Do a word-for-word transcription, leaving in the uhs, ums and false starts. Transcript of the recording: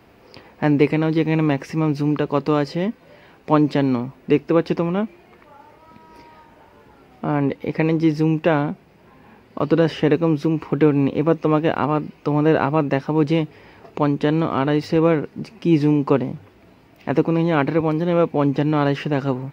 And দেখে নাও যে এখানে ম্যাক্সিমাম জুমটা কত আছে, পঞ্চান্ন, দেখতে পাচ্ছ তোমরা। অ্যান্ড এখানে যে জুমটা অতটা সেরকম জুম ফুটে ওঠেনি। এবার তোমাকে আবার তোমাদের আবার দেখাবো যে পঞ্চান্ন আড়াইশো এবার কী জুম করে। এতক্ষণ দেখছি আঠারো পঞ্চান্ন, এবার পঞ্চান্ন আড়াইশো দেখাবো।